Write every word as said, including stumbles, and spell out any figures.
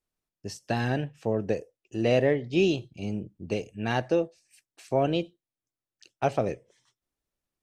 stand for the letter G in the NATO phonic alphabet.